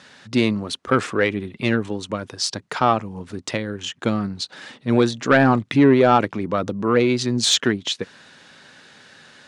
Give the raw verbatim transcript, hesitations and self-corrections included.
din was perforated at intervals by the staccato of the Terror's guns, and was drowned periodically by the brazen screech that